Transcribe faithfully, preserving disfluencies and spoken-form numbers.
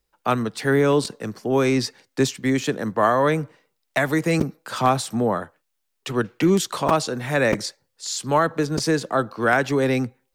on materials, employees, distribution, and borrowing, everything costs more. To reduce costs and headaches, smart businesses are graduating